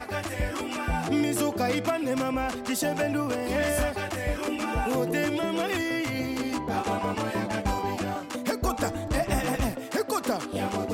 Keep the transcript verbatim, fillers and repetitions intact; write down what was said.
Mizuka ipane mama kishebenduwe Ote mama hii Baba mama ya katobina Ekota, eh eh eh, ekota